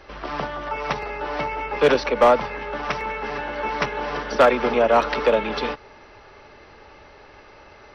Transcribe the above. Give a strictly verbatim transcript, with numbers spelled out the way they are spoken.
फिर उसके बाद सारी दुनिया राख की तरह नीचे।